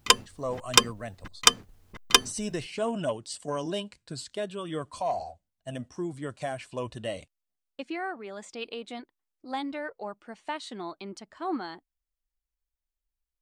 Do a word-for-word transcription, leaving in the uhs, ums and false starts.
flow on your rentals. See the show notes for a link to schedule your call and improve your cash flow today. If you're a real estate agent, lender, or professional in Tacoma,